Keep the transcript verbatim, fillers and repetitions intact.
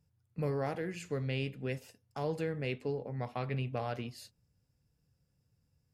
Marauders were made with alder, maple, or mahogany bodies.